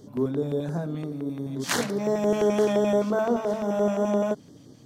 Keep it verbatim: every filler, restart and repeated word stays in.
گل همیشه من